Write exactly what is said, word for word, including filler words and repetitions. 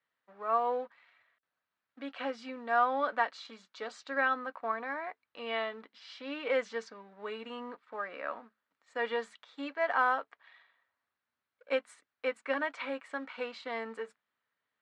row because you know that she's just around the corner and she is just waiting for you. So just keep it up. It's it's gonna take some patience. It's